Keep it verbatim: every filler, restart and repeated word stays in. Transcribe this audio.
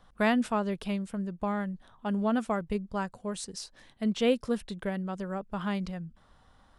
Grandfather came from the barn on one of our big black horses, and Jake lifted grandmother up behind him.